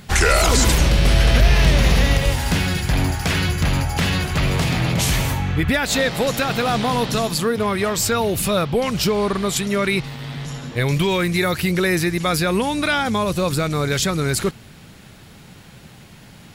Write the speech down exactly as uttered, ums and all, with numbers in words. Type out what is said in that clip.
Vi piace? Votatela. Molotov's Rhythm of Yourself. Buongiorno signori. È un duo indie rock inglese di base a Londra. Molotov's hanno rilasciato nelle scorse